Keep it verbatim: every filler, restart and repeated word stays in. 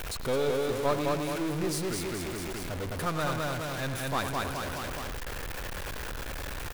Skirt the body through history, and become a and fight.